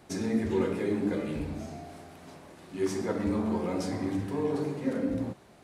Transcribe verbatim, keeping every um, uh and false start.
Enseñan que por aquí hay un camino, y ese camino podrán seguir todos los que quieran.